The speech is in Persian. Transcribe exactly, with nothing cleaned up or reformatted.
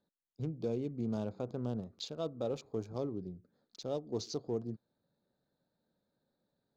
این دایی بی‌معرفت منه، چقدر براش خوشحال بودیم، چقدر قصه خوردیم.